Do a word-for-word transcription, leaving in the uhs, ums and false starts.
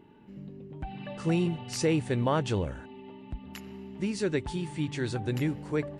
Clean, safe and modular. These are the key features of the new Quick